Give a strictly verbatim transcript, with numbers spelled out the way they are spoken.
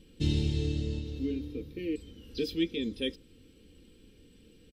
With the pig. This weekend, Texas.